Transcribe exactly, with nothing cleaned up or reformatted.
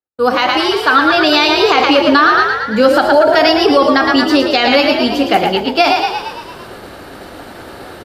तो हैप्पी सामने नहीं आएगी, हैप्पी अपना जो सपोर्ट करेंगी वो अपना पीछे कैमरे के पीछे करेंगे, ठीक है।